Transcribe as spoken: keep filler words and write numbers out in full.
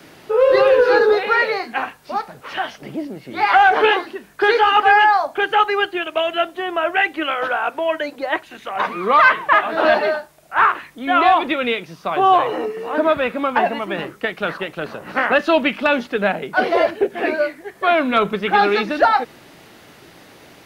This is brilliant! Ah, she's what? fantastic, isn't she? Yeah. Uh, Chris, Chris, I'll be with, Chris, I'll be with you in a moment. I'm doing my regular uh, morning exercise. Right. Ah, you no. never do any exercise. Oh, come over here, come over here, come over here. Get closer, get closer. Let's all be close today. Okay. For no particular reason.